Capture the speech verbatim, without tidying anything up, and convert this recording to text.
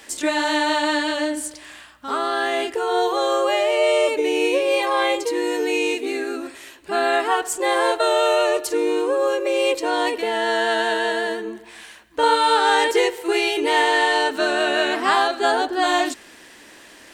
Stressed, I go away behind to leave you, perhaps never to meet again. But if we never have the pleasure